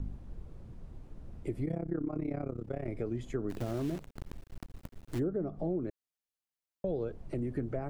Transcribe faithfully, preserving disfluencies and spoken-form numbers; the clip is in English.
If you have your money out of the bank, at least your retirement, you're going to own it, control it, and you can back